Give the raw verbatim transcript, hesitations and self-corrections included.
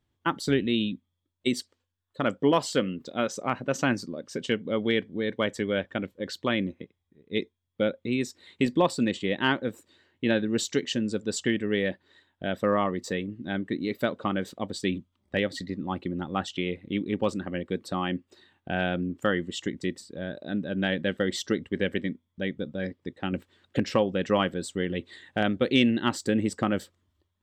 absolutely, it's kind of blossomed. Uh, that sounds like such a, a weird, weird way to uh, kind of explain it, it. But he's he's blossomed this year out of you know the restrictions of the Scuderia uh, Ferrari team. Um, it felt kind of obviously they obviously didn't like him in that last year. He, he wasn't having a good time. Um, very restricted, uh, and and they they're very strict with everything. They that they, they kind of control their drivers really. Um, but in Aston, he's kind of